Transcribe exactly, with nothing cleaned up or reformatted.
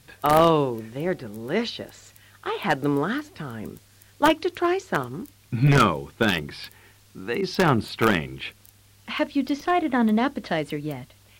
Oh, they're delicious. I had them last time. Like to try some? No, thanks. They sound strange. Have you decided on an appetizer yet?